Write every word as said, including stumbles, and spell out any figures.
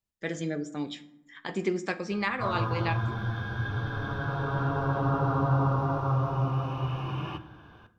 pero sí me gusta mucho. ¿A ti te gusta cocinar o algo del arte?